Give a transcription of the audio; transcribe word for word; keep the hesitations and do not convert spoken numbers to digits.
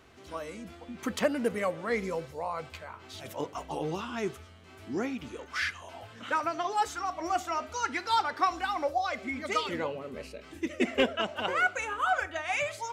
play, pretending to be a radio broadcast. A, a, a live radio show. Now, now, now, listen up and listen up good. You gotta come down to Y P T. You, you don't want to miss it. Happy holidays!